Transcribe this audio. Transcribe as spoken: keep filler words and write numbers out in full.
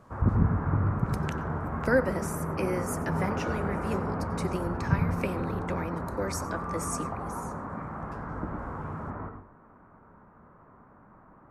Verbus is eventually revealed to the entire family during the course of this series.